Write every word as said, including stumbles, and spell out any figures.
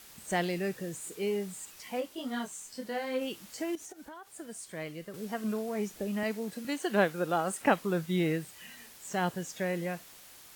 Sally Lucas is taking us today to some parts of Australia that we haven't always been able to visit over the last couple of years. South Australia,